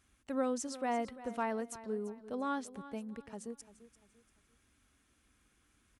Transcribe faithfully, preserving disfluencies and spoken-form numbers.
The rose is red, the violet's blue, the law's the thing because it's